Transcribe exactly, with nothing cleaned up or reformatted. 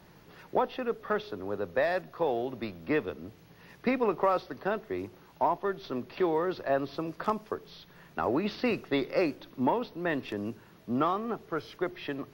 What should a person with a bad cold be given? People across the country offered some cures and some comforts. Now, we seek the eight most mentioned non-prescription